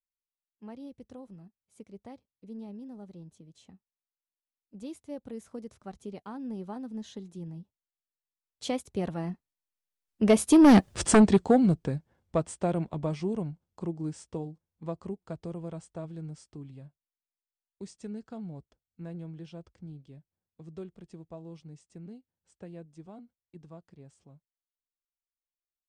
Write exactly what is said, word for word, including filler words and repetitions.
Мария Петровна, секретарь Вениамина Лаврентьевича. Действие происходит в квартире Анны Ивановны Шельдиной. Часть первая. Гостиная. В центре комнаты, под старым абажуром, круглый стол, вокруг которого расставлены стулья. У стены комод, на нем лежат книги. Вдоль противоположной стены стоят диван и два кресла.